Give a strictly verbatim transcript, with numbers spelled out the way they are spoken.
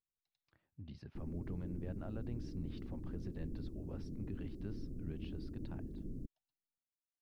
Diese Vermutungen werden allerdings nicht vom Präsident des Obersten Gerichtes, Riches, geteilt.